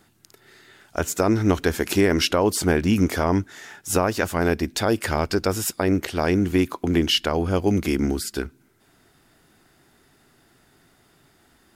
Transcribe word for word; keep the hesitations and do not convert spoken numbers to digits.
Als dann noch der Verkehr im Stau zum Erliegen kam, sah ich auf einer Detailkarte, dass es einen kleinen Weg um den Stau herum geben musste.